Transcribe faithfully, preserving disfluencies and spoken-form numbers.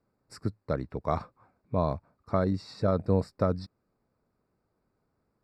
作ったりとか、まあ会社のスタジ